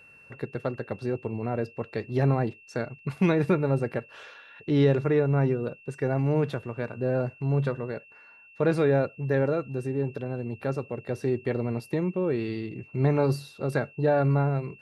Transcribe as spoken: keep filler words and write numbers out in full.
porque te falta capacidad pulmonar, es porque ya no hay, o sea, no hay de dónde más sacar. Y el frío no ayuda, es que da mucha flojera, de verdad, mucha flojera. Por eso ya, de verdad, decidí entrenar en mi casa porque así pierdo menos tiempo y menos, o sea, ya más,